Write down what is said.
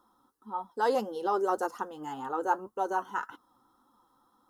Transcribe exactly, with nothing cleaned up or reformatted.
ฮะ แล้วอย่างงี้เรา เราจะทำยังไงอะ? เราจะ เราจะหา